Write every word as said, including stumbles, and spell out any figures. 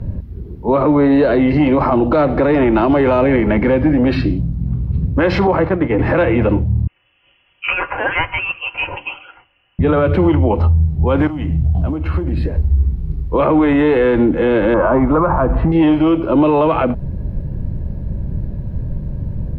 وهوي أيهين وحنو قاد قرينينا أما يلالينينا قراديدي ماشي ماشي بو حيكا ديكين حراء إذن يلا باتوي البوطة وادروي أما تشوفي دي ساعد وهوي أي لبحة تيجي يدود أما لبحة